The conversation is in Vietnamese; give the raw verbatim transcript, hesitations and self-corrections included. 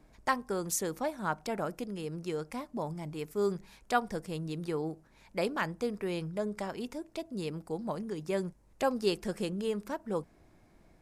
tăng cường sự phối hợp trao đổi kinh nghiệm giữa các bộ ngành địa phương trong thực hiện nhiệm vụ, đẩy mạnh tuyên truyền nâng cao ý thức trách nhiệm của mỗi người dân trong việc thực hiện nghiêm pháp luật.